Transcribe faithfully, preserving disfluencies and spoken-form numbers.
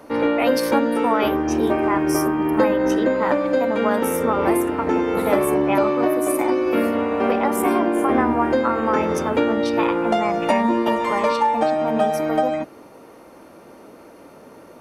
range from toy teacups to the tiny teacup and the world's smallest coffee holders available for sale. We also have one-on-one online telephone chat in Mandarin, English, and Japanese for your